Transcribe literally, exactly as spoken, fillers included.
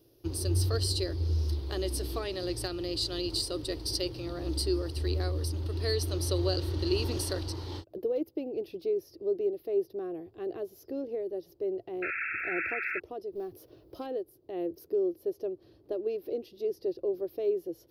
since first year, and it's a final examination on each subject taking around two or three hours and prepares them so well for the Leaving Cert. The way it's being introduced will be in a phased manner, and as a school here that has been uh, uh, part of the Project Maths pilot uh, school system, that we've introduced it over phases.